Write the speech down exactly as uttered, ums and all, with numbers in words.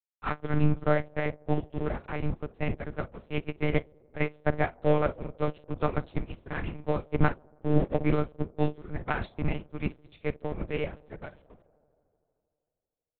Akronim projekta je kultura, a Infocentar za posjetitelje predstavlja polaznu točku domaćim i stranim gostima u obilasku kulturne baštine i turističke ponude Jastrebarskog.